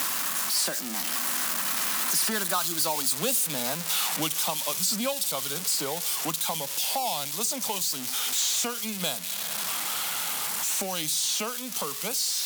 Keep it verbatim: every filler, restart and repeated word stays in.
certain men. The Spirit of God who was always with man would come, uh, this is the old covenant still, would come upon, listen closely, certain men for a certain purpose